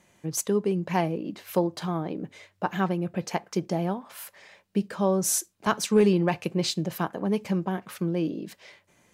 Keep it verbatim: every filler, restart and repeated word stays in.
of still being paid full time, but having a protected day off, because that's really in recognition of the fact that when they come back from leave,